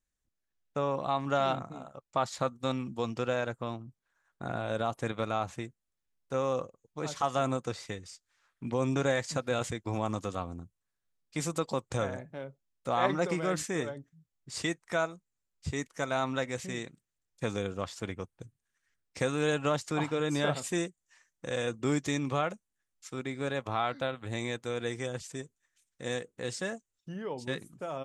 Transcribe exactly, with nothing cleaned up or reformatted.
তো আমরা হুম হুম। আহ, পাঁচ সাতজন বন্ধুরা এরকম আহ, রাতের বেলা আসি। তো ওই আচ্ছা। সাজানো তো শেষ, বন্ধুরা একসাথে আছে, ঘুমানো তো যাবে না, কিছু তো করতে হবে। হ্যাঁ হ্যাঁ। তো আমরা কি একদম করছি, একদম একদম। শীতকাল, শীতকালে আমরা গেছি হুম। খেজুরের রস চুরি করতে। খেজুরের রস চুরি করে নিয়ে আচ্ছা। আসছি এ, দুই তিন ভাঁড় চুরি করে ভাঁড় টাড় ভেঙে তো রেখে আসছি। এ, এসে কি সে অবস্থা!